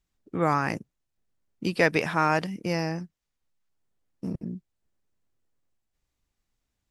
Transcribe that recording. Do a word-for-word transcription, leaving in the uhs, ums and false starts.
Right. You go a bit hard. Yeah. Mm.